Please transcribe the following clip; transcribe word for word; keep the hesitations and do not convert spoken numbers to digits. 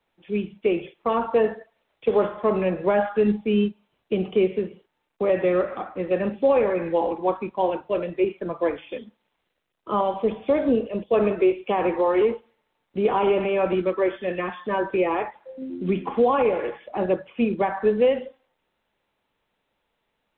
three-stage process towards permanent residency in cases where there is an employer involved, what we call employment-based immigration. Uh, for certain employment-based categories, the I N A, or the Immigration and Nationality Act, requires as a prerequisite